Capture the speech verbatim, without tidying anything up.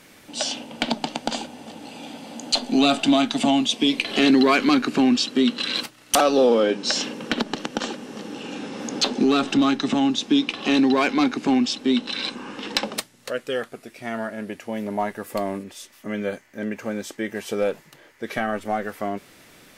Left microphone speak and right microphone speak. My lords. Left microphone speak and right microphone speak. Right there, put the camera in between the microphones. I mean, the in between the speakers so that the camera's microphone.